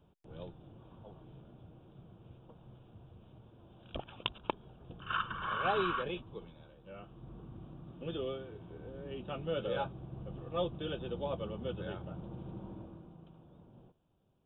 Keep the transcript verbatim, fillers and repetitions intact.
Well, räige rikkumine. Jah. Muidu ei saanud mööda. Raudtee ülesõidu koha peal peab mööda sõitma.